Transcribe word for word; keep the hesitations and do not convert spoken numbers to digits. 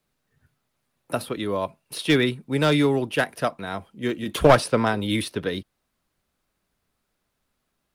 That's what you are. Stewie, we know you're all jacked up now. You're, you're twice the man you used to be.